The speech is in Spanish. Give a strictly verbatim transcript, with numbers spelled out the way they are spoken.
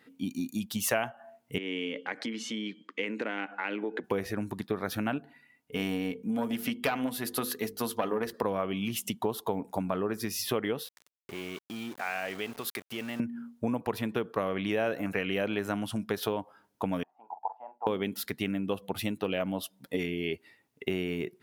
y, y, y quizá eh, aquí sí entra algo que puede ser un poquito irracional. Eh, modificamos estos, estos valores probabilísticos con, con valores decisorios eh, y a eventos que tienen uno por ciento de probabilidad, en realidad les damos un peso como de cinco por ciento, o eventos que tienen dos por ciento le damos eh, eh,